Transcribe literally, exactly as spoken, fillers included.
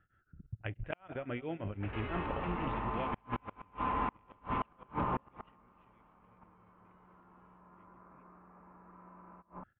הייתה גם היום, אבל מדינה מאוד מאוד סגורה.